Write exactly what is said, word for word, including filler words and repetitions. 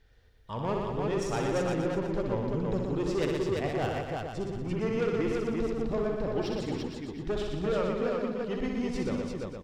আমার ফোনে সাইবার নিরাপত্তা লঙ্ঘনটা করেছে একজন হ্যাকার, যে বুলগেরিয়ার দেশের মধ্যে কোথাও একটা বসেছিল। এটা শুনে আমি কেঁপে গিয়েছিলাম।